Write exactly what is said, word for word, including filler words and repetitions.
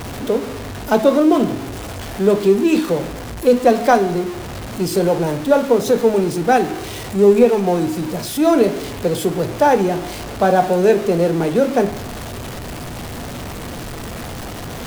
a todo el mundo. Lo que dijo este alcalde, y se lo planteó al Consejo Municipal, y hubieron modificaciones presupuestarias para poder tener mayor cantidad